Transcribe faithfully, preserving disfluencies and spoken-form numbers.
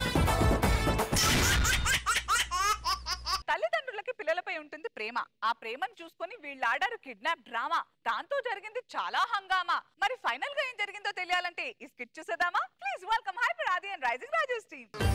తల్లిదండ్రులకి పిల్లలపై ఉంటుంది ప్రేమ. ఆ ప్రేమను చూసుకొని వీళ్ళు ఆడారు కిడ్నాప్ డ్రామా. దాంతో జరిగింది చాలా హంగామా. మరి ఫైనల్ గా ఏం జరిగిందో తెలియాలంటే ఈ స్కిట్ చూసేద్దామా? ప్లీజ్ వెల్కమ్ హైపర్ ఆది అండ్ రైజింగ్ రాజేష్ టీమ్.